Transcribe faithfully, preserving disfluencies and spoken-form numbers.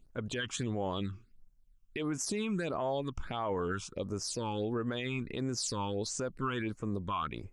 Objection one. It would seem that all the powers of the soul remain in the soul separated from the body.